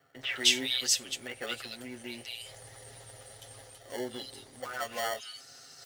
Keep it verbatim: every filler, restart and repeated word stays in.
trees, which make it look really old wildlife.